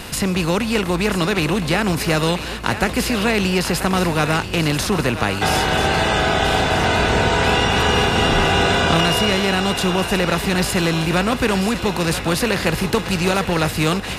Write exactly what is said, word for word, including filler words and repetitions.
en vigor y el gobierno de Beirut ya ha anunciado ataques israelíes esta madrugada en el sur del país. Aún así, ayer anoche hubo celebraciones en el Líbano, pero muy poco después el ejército pidió a la población